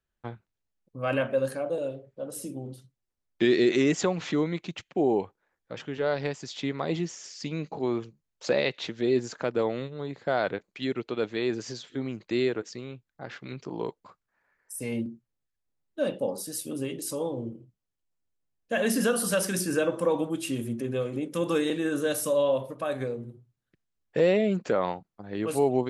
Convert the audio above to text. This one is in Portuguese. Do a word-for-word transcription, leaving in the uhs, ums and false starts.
Ah. Vale a pena cada, cada segundo. E- e- Esse é um filme que, tipo, acho que eu já reassisti mais de cinco, sete vezes cada um e, cara, piro toda vez, assisto o filme inteiro, assim, acho muito louco. Sim. Não, e, pô, esses filmes aí, eles são. Cara, eles fizeram o sucesso que eles fizeram por algum motivo, entendeu? E nem todo eles é só propaganda. É, então, aí eu Mas, vou, vou